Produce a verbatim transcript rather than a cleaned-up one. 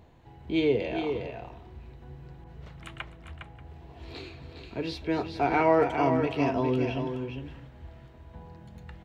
Yeah. Yeah. I just spent an hour on making an illusion.